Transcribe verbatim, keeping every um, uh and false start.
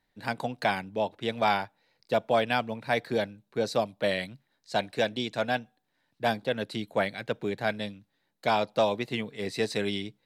ทางโครงการบอกเพียงว่าจะปล่อยน้ำลงท้ายเขื่อนเพื่อซ่อมแปลงสันเขื่อนดีเท่านั้นดังเจ้าหน้าที่แขวงอัตตปือท่านหนึ่งกล่าวต่อวิทยุเอเชียเสรี